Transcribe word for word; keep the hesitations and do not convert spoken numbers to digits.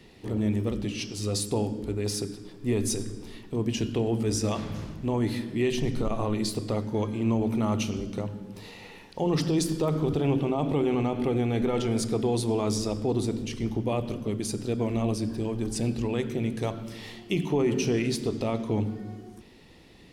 Upravljeni vrtić za sto pedeset djece. Evo, bit će to obveza novih vijećnika, ali isto tako i novog načelnika. Ono što je isto tako trenutno napravljeno, napravljena je građevinska dozvola za poduzetnički inkubator koji bi se trebao nalaziti ovdje u centru Lekenika i koji će isto tako